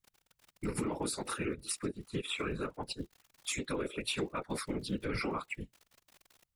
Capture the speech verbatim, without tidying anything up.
Nous voulons recentrer le dispositif sur les apprentis, suite aux réflexions approfondies de Jean Arthuis.